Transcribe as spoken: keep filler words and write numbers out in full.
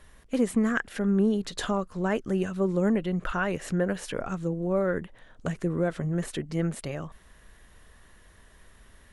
It is not for me to talk lightly of a learned and pious minister of the word like the Reverend Mister Dimsdale.